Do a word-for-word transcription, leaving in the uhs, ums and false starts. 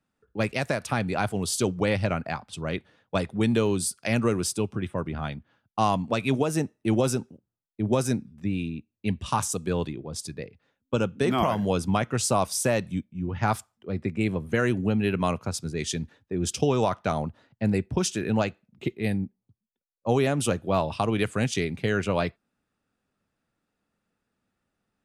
like at that time, the iPhone was still way ahead on apps, right? Like Windows, Android was still pretty far behind. Um, like it wasn't, it wasn't, it wasn't the impossibility it was today. But a big no. problem was Microsoft said you you have like they gave a very limited amount of customization. It was totally locked down, and they pushed it. And like and O E Ms are like, well, how do we differentiate? And carriers are like,